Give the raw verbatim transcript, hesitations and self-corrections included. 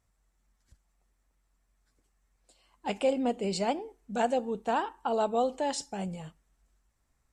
Aquell mateix any va debutar a la Volta a Espanya.